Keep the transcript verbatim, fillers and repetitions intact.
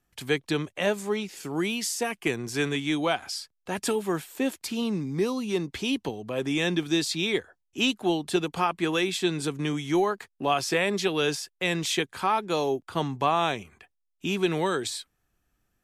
victim every three seconds in the U S That's over fifteen million people by the end of this year, equal to the populations of New York, Los Angeles, and Chicago combined. Even worse,